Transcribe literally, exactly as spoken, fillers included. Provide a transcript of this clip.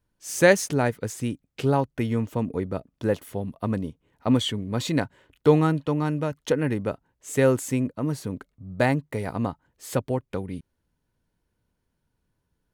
ꯁꯦꯖ live ꯑꯁꯤ ꯀ꯭ꯂꯥꯎꯗꯇ ꯌꯨꯝꯐꯝ ꯑꯣꯏꯕ ꯄ꯭ꯂꯦꯠꯐꯣꯔꯝ ꯑꯃꯅꯤ ꯑꯃꯁꯨꯡ ꯃꯁꯤꯅ ꯇꯣꯉꯥꯟ ꯇꯣꯉꯥꯟꯕ ꯆꯠꯅꯔꯤꯕ ꯁꯦꯜꯁꯤꯡ ꯑꯃꯁꯨꯡ ꯕꯦꯡꯛ ꯀꯌꯥ ꯑꯃ ꯁꯄꯣꯔꯠ ꯇꯧꯔꯤ꯫